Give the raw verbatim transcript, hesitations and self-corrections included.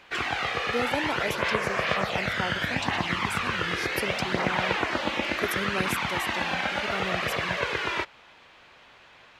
Der Sender äußerte sich auf Anfrage von Titanic bisher nicht zum Thema. Kurzer Hinweis, dass der Libanon bisher